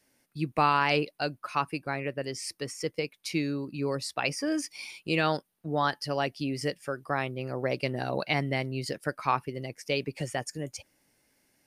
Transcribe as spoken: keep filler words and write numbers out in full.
you buy a coffee grinder that is specific to your spices. You don't want to like use it for grinding oregano and then use it for coffee the next day, because that's going to take